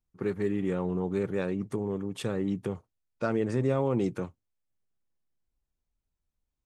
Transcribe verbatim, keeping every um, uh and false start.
Preferiría uno guerreadito, uno luchadito. También sería bonito.